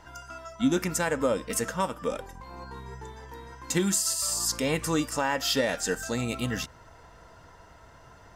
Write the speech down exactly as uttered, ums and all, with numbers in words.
You look inside a book. It's a comic book. Two scantily clad chefs are flinging energy.